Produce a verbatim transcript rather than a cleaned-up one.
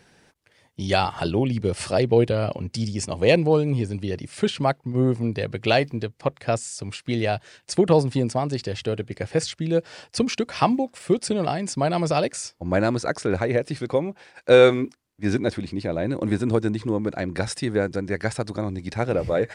Ja, hallo liebe Freibeuter und die, die es noch werden wollen. Hier sind wieder die Fischmarktmöwen, der begleitende Podcast zum Spieljahr zwanzig vierundzwanzig der Störtebeker Festspiele zum Stück Hamburg vierzehn null eins. Mein Name ist Alex. Und mein Name ist Axel. Hi, herzlich willkommen. Ähm, wir sind natürlich nicht alleine und wir sind heute nicht nur mit einem Gast hier, wir, der Gast hat sogar noch eine Gitarre dabei.